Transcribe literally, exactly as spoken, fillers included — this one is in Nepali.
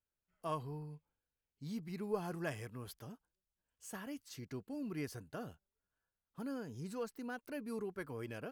अहो! यी बिरुवाहरूलाई हेर्नुहोस् त, साह्रै छिटो पो उम्रिएछन् त। हन हिजोअस्ति मात्रै बिउ रोपेको होइन र?